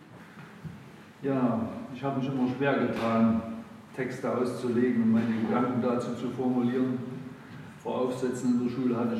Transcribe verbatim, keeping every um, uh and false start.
Ja, ich habe mich immer schwer getan, Texte auszulegen und meine Gedanken dazu zu formulieren. Vor Aufsätzen in der Schule hatte ich